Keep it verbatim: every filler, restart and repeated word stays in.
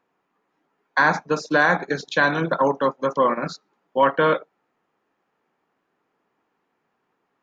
As the slag is channeled out of the furnace, water